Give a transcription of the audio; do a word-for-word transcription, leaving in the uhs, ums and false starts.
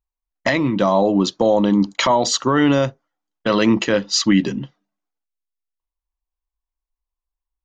Engdahl was born in Karlskrona, Blekinge, Sweden.